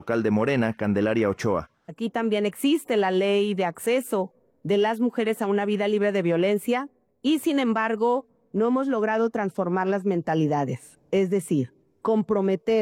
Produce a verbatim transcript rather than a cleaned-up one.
local de Morena, Candelaria Ochoa. Aquí también existe la ley de acceso de las mujeres a una vida libre de violencia y, sin embargo, no hemos logrado transformar las mentalidades, es decir, comprometer